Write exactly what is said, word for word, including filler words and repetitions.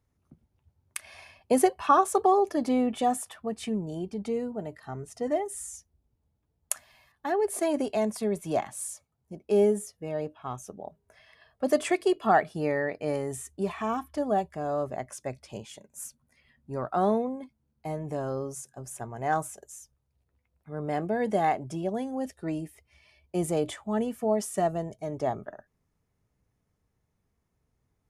Is it possible to do just what you need to do when it comes to this? I would say the answer is yes. It is very possible. But the tricky part here is you have to let go of expectations, your own and those of someone else's. Remember that dealing with grief is a twenty-four seven endeavor.